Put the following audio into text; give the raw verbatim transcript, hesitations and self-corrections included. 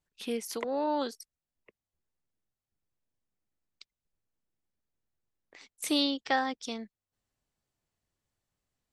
Jesús. Sí, cada quien.